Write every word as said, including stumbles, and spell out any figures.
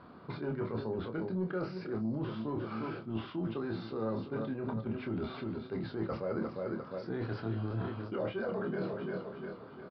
irgi profesionalus pirtininkas ir mūsų visų čiais pirtininkų pirčiulis. Taigi sveikas, Vaidai. Sveikas, Vaidai. Jo, šiandien pakalbėsiu.